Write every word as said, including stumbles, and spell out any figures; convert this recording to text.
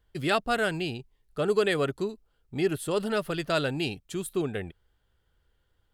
మీ వ్యాపారాన్ని కనుగొనే వరకు మీరు శోధన ఫలితాలన్నీ చూస్తూ ఉండండి.